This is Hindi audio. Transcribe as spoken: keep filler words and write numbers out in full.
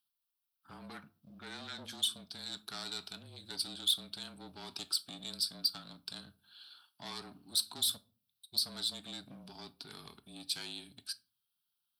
हाँ बट गजल जो सुनते हैं, कहा जाता है ना कि गजल जो सुनते हैं वो बहुत एक्सपीरियंस इंसान होते हैं, और उसको सु- उसको समझने के लिए बहुत अ, ये चाहिए